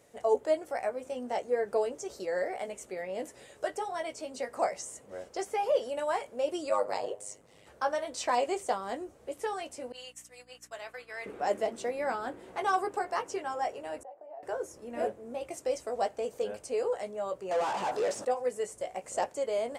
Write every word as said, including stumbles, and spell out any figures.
Open for everything that you're going to hear and experience, but don't let it change your course. Right. Just say, hey, you know what? Maybe you're right. I'm going to try this on. It's only two weeks, three weeks, whatever your adventure you're on, and I'll report back to you and I'll let you know exactly how it goes. You know, yeah. Make a space for what they think yeah. too, and you'll be a lot happier. So don't resist it. Accept it in